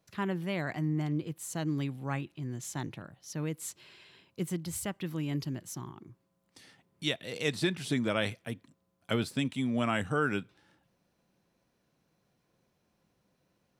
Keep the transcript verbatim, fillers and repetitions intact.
kind of there, and then it's suddenly right in the center. So it's it's a deceptively intimate song. Yeah, it's interesting that I I, I was thinking when I heard it,